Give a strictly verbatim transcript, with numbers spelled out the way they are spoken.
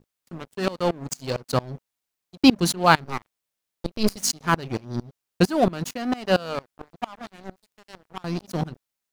怎么最后都无疾而终？一定不是外貌，一定是其他的原因。可是我们圈内的文化或者是圈内文化的一种很